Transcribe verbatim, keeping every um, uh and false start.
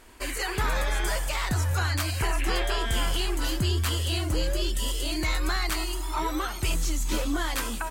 Them hoes look at us funny, cause we be getting, we be getting, we be getting that money. All my bitches get money.